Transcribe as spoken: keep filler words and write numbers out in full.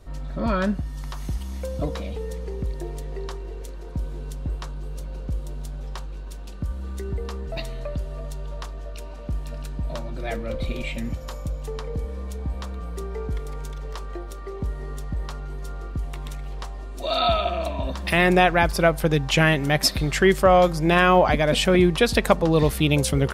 Come on. Okay. Oh, look at that rotation. Whoa! And that wraps it up for the giant Mexican tree frogs. Now I gotta show you just a couple little feedings from the